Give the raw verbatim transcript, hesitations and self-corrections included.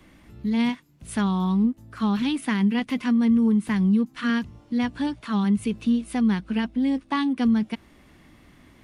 และสองขอให้ศาลรัฐธรรมนูญสั่งยุบพรรคและเพิกถอนสิทธิสมัครรับเลือกตั้งกรรมการ